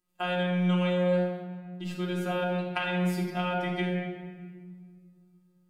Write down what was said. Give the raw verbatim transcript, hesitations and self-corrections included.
eine neue, ich würde sagen einzigartige